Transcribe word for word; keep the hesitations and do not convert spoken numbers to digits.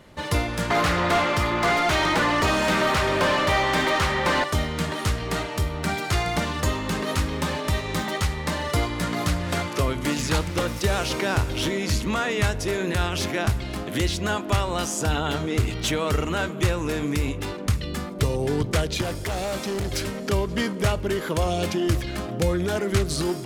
Кто везет, то тяжко, жизнь моя тельняшка, вечно полосами черно-белыми. То удача катит, то беда прихватит, больно рвет зубы.